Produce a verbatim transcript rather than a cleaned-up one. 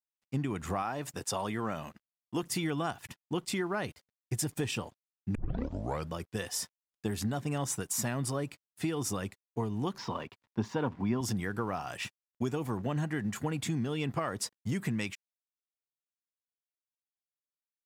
into a drive that's all your own. Look to your left. Look to your right. It's official. Road like this. There's nothing else that sounds like, feels like, or looks like the set of wheels in your garage. With over one hundred twenty-two million parts, you can make